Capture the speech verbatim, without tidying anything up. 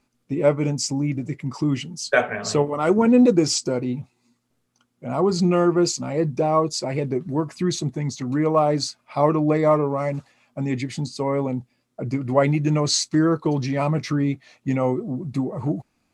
the evidence lead to the conclusions. Definitely. So when I went into this study and I was nervous and I had doubts, I had to work through some things to realize how to lay out Orion on the Egyptian soil. And do, do I need to know spherical geometry? You know, do who,